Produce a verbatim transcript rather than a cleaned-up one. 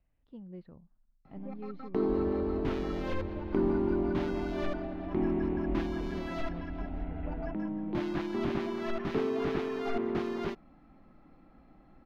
King Little, an unusual